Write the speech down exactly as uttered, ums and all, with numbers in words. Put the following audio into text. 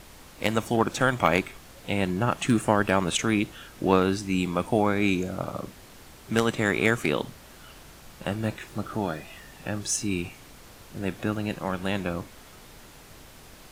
and the Florida Turnpike, and not too far down the street was the McCoy uh, Military Airfield. And Mc McCoy, M C, and they're building it in Orlando.